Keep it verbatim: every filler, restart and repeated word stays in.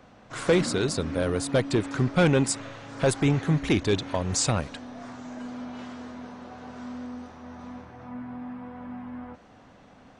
faces and their respective components has been completed on site.